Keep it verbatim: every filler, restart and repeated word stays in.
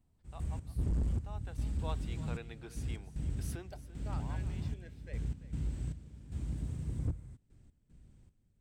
Da, absurditatea situației în care ne găsim. Sunt... Da, da, nu e și un efect.